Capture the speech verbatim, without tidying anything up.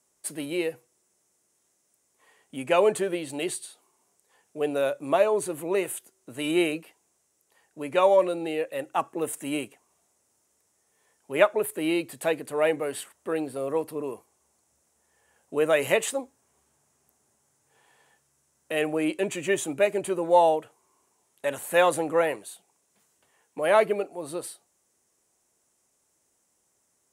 of the year, you go into these nests. When the males have left the egg, we go on in there and uplift the egg. We uplift the egg to take it to Rainbow Springs and Rotorua, where they hatch them, and we introduce them back into the wild at a thousand grams. My argument was this: